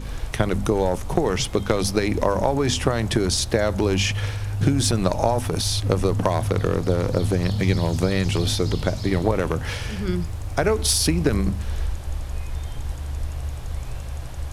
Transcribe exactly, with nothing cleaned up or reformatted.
kind of go off course, because they are always trying to establish who's in the office of the prophet or the evan you know evangelist or the you know whatever. Mm-hmm. I don't see them